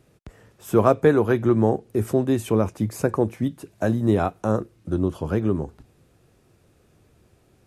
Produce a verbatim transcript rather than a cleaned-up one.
Ce rappel au règlement est fondé sur l'article cinquante-huit, alinéa un de notre règlement.